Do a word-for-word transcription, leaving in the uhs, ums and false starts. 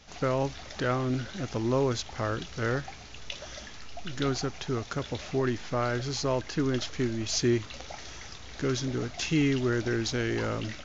valve down at the lowest part there. It goes up to a couple forty-fives. This is all two inch P V C. Goes into a T where there's a um,